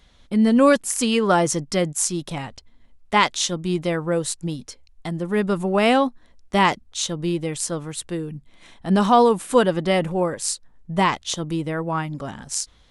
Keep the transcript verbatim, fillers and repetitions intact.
In the North Sea lies a dead sea cat. That shall be their roast meat. And the rib of a whale, that shall be their silver spoon. And the hollow foot of a dead horse, that shall be their wine glass.